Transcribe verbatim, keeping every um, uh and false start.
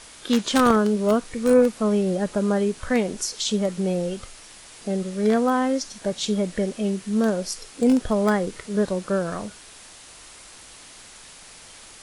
Qi-chan looked ruefully at the muddy prints she had made, and realized that she had been a most impolite little girl.